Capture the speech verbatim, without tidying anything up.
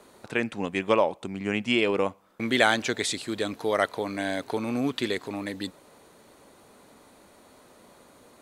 trentuno virgola otto milioni di euro. Un bilancio che si chiude ancora con, con un utile, con un E B I T